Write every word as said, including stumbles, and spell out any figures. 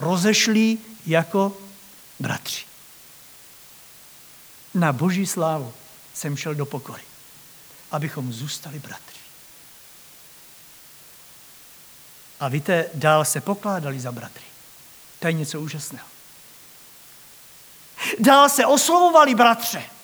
rozešli jako bratři. Na Boží slávu jsem šel do pokory, abychom zůstali bratři. A víte, dál se pokládali za bratry. To je něco úžasného. Dál se oslovovali bratře.